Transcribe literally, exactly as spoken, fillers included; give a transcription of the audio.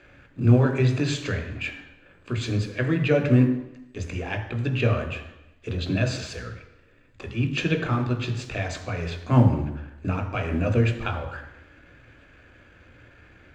Nor is this strange, for since every judgment is the act of the judge, it is necessary that each should accomplish its task by his own, not by another's power.